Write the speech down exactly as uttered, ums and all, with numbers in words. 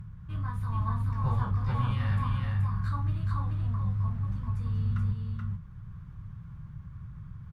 มาซ้อมซ้อมซ้อมเขาไม่ได้เขาไม่ได้เขาไม่ได้โกงเขาพูดจริง